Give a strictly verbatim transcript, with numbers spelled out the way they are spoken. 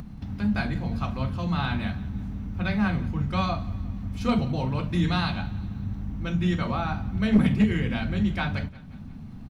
ตั้งแต่ที่ผมขับรถเข้ามาเนี่ยพนักงานของคุณก็ช่วยผมโบกรถดีมากอ่ะมันดีแบบว่าไม่เหมือนที่อื่นอ่ะไม่มีการตะ